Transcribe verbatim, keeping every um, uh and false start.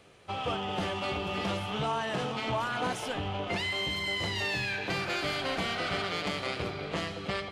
Flying while I sing.